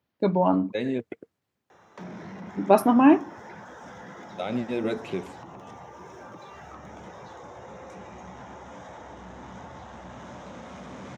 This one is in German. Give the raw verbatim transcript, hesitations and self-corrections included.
geboren. Daniel. Was nochmal? Daniel Radcliffe.